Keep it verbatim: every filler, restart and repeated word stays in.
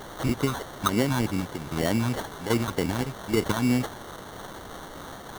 Dice, mañana dicen, mañana, leyes de mar, diez años.